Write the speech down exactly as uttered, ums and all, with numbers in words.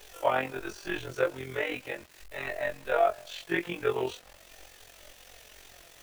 justifying the decisions that we make, and and, and uh, sticking to those